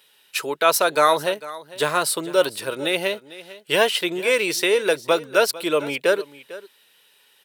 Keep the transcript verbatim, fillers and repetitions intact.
छोटा सा गांव है जहां सुंदर झरने हैं। यह श्रृंगेरी से लगभग दस किलोमीटर